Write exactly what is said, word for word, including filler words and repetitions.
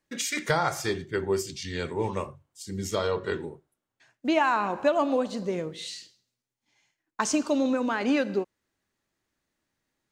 identificar se ele pegou esse dinheiro ou não, se Misael pegou. Bial, pelo amor de Deus, assim como o meu marido,